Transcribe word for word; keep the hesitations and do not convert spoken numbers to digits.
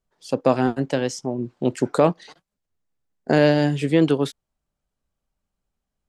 Ça paraît intéressant en tout cas. Euh, je viens de recevoir